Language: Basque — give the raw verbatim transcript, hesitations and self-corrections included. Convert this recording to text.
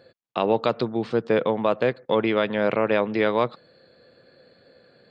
Abokatu bufete on batek hori baino errore handiagoak